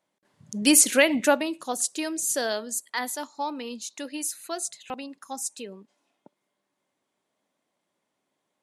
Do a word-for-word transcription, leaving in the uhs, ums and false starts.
This Red Robin costume serves as a homage to his first Robin costume.